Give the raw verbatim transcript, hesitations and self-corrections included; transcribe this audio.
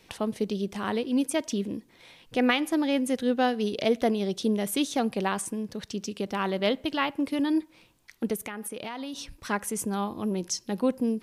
Plattform für digitale Initiativen. Gemeinsam reden sie darüber, wie Eltern ihre Kinder sicher und gelassen durch die digitale Welt begleiten können und das Ganze ehrlich, praxisnah und mit einer guten